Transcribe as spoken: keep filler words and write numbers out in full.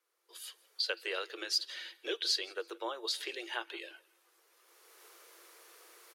said the alchemist, noticing that the boy was feeling happier.